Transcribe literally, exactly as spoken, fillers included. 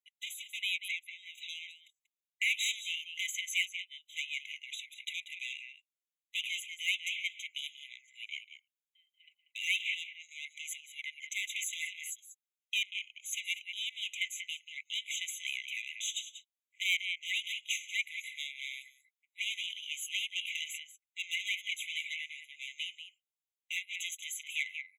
Just disappear here.